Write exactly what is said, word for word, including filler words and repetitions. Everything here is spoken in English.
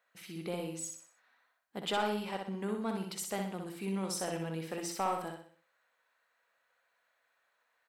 a few days. Ajayi had no money to spend on the funeral ceremony for his father.